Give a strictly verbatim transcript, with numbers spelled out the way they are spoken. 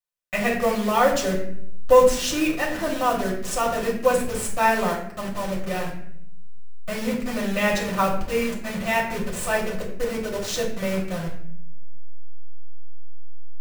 and had grown larger, both she and her mother saw that it was the skylark come home again. And you can imagine how pleased and happy the sight of the pretty little ship made them.